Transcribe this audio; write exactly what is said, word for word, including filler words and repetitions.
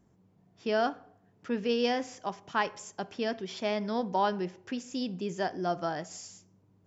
here purveyors of pipes appear to share no bond with prissy dessert lovers